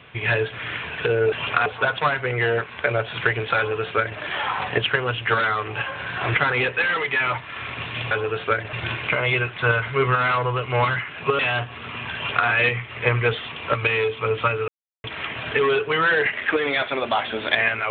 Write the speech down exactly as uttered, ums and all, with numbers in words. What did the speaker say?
because the, that's, that's my finger, and that's the freaking size of this thing. It's pretty much drowned. I'm trying to get, there we go, size of this thing. I'm trying to get it to move around a little bit more. But yeah, I am just amazed by the size of it. It was, we were cleaning out some of the boxes, and I